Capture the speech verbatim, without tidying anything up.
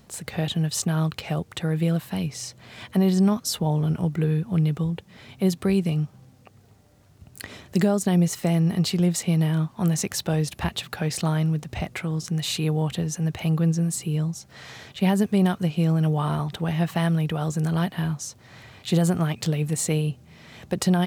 a curtain of snarled kelp to reveal a face, and it is not swollen or blue or nibbled. It is breathing. The girl's name is Fen, and she lives here now, on this exposed patch of coastline with the petrels and the shearwaters and the penguins and the seals. She hasn't been up the hill in a while to where her family dwells in the lighthouse. She doesn't like to leave the sea, but tonight